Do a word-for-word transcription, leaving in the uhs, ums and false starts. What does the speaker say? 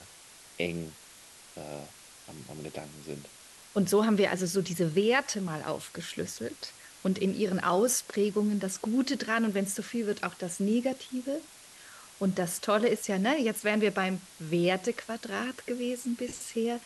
eng äh, am, am Gedanken sind. Und so haben wir also so diese Werte mal aufgeschlüsselt und in ihren Ausprägungen das Gute dran und wenn es zu viel wird, auch das Negative. Und das Tolle ist ja, ne, jetzt wären wir beim Wertequadrat gewesen bisher.